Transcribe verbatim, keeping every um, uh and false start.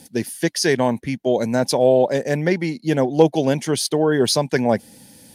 they fixate on people, and that's all. And maybe, you know, local interest story or something like